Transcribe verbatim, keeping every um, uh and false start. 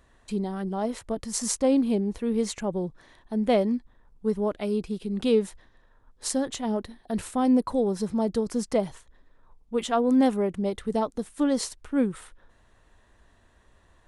now in life but to sustain him through his trouble, and then, with what aid he can give, search out and find the cause of my daughter's death, which I will never admit without the fullest proof.